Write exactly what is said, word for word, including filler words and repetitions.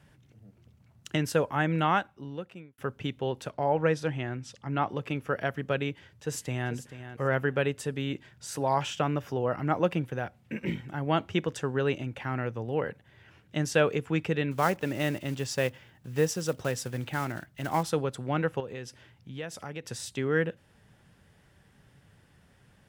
And so I'm not looking for people to all raise their hands. I'm not looking for everybody to stand, to stand or everybody to be sloshed on the floor. I'm not looking for that. I want people to really encounter the Lord. And so if we could invite them in and just say, this is a place of encounter. And also what's wonderful is, yes, I get to steward